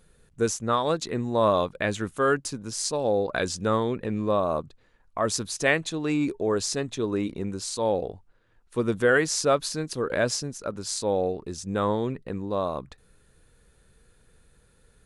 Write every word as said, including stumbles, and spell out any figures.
Thus knowledge and love, as referred to the soul as known and loved, are substantially or essentially in the soul, for the very substance or essence of the soul is known and loved.